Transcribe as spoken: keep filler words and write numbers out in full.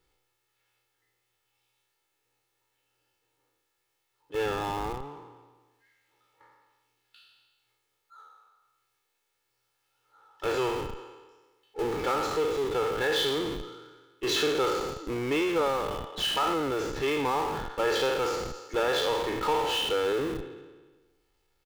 Ja. Also, um ganz kurz zu unterbrechen, ich finde das ein mega spannendes Thema, weil ich werde das gleich auf den Kopf stellen.